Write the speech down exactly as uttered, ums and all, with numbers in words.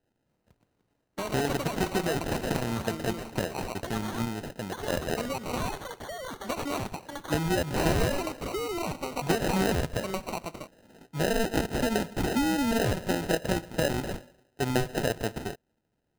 There is a particular um, test between English and Italian. And yet, there is a